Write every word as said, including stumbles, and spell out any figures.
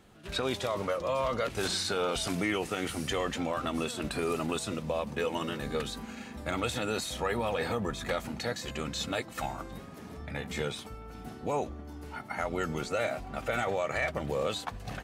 So he's talking about, oh, I got this, uh, some Beatle things from George Martin I'm listening to, and I'm listening to Bob Dylan, and he goes, and I'm listening to this Ray Wally Hubbard's guy from Texas doing Snake Farm. And it just, whoa, how weird was that? And I found out what happened was,